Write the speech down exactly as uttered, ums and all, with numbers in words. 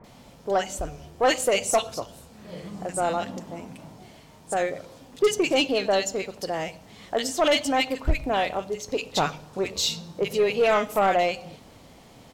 bless them, bless their socks off, as I like to think. So just be thinking of those people today. I just wanted to make a quick note of this picture, which if you were here on Friday,